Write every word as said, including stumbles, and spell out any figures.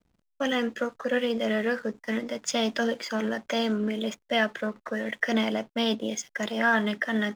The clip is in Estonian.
vanemprokurörid on rõhutanud, et see ei tohiks olla teema, millest peaprokurör kõneleb meedias, aga reaalne kannatajate